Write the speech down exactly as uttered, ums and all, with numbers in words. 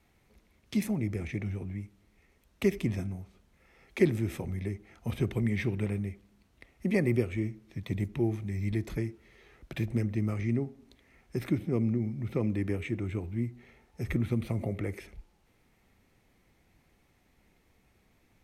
Qui sont les bergers d'aujourd'hui? Qu'est-ce qu'ils annoncent? Quels vœux formulés en ce premier jour de l'année? Eh bien, les bergers, c'était des pauvres, des illettrés, peut-être même des marginaux. Est-ce que nous sommes, nous, nous sommes des bergers d'aujourd'hui? Est-ce que nous sommes sans complexe?